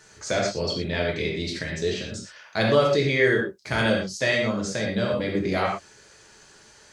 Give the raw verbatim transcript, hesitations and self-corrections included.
successful as we navigate these transitions. I'd love to hear, kind of staying on the same note, maybe the op-